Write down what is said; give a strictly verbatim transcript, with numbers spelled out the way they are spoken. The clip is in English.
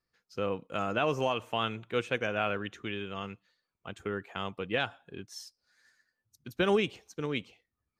So uh, that was a lot of fun. Go check that out. I retweeted it on my Twitter account. But yeah, it's it's been a week. It's been a week.